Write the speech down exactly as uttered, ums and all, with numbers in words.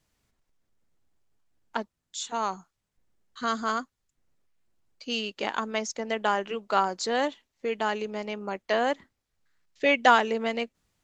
अच्छा। हाँ हाँ। ठीक है, अब मैं इसके अंदर डाल रही हूँ गाजर। फिर डाली मैंने मटर। फिर डाले मैंने